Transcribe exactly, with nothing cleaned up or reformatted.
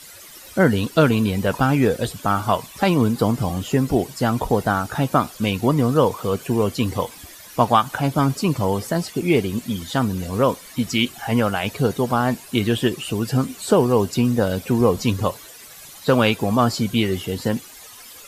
二零二零年的八月二十八号，蔡英文总统宣布将扩大开放美国牛肉和猪肉进口，包括开放进口三十个月龄以上的牛肉，以及含有莱克多巴胺，也就是俗称瘦肉精的猪肉进口。身为国贸系毕业的学生，